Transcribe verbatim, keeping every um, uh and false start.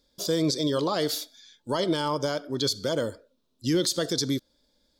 things in your life right now that were just better. You expect it to be